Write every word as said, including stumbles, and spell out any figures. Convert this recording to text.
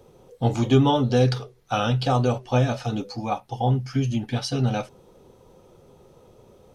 On vous demande d'être à un quart d'heure près afin de pouvoir prendre plus d'une personne à la fois.